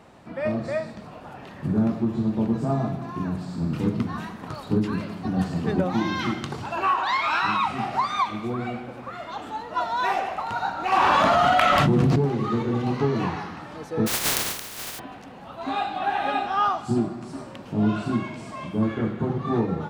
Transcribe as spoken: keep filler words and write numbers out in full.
Ada kunci untuk bersalah, Dinas Menteri, Sebagai Dinas Menteri. Boy, jaga boy. Six, oh six, jaga boy.